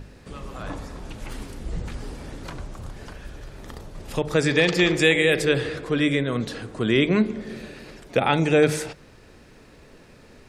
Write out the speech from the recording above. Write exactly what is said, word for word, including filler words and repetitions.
Frau Präsidentin, sehr geehrte Kolleginnen und Kollegen! Der Angriff